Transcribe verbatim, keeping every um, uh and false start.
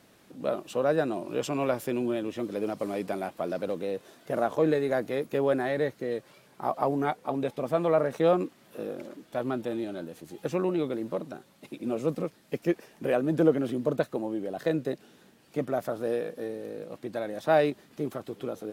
Bueno, Soraya no, eso no le hace ninguna ilusión que le dé una palmadita en la espalda, pero que, que Rajoy le diga que qué buena eres, que aún aun destrozando la región eh, te has mantenido en el déficit. Eso es lo único que le importa. Y nosotros, es que realmente lo que nos importa es cómo vive la gente, qué plazas de, eh, hospitalarias hay, qué infraestructuras